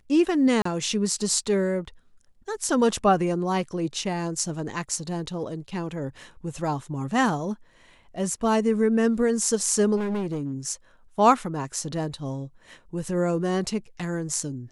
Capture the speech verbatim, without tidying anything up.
Even now she was disturbed, not so much by the unlikely chance of an accidental encounter with Ralph Marvell, as by the remembrance of similar meetings, far from accidental, with the romantic Aaronson.